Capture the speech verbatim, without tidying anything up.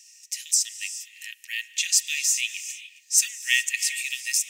tell something from that brand just by seeing it. Some brands execute on this